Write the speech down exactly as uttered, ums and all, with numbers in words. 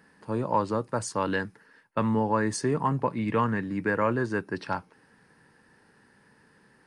های آزاد و سالم و مقایسه آن با ایران لیبرال ضد چپ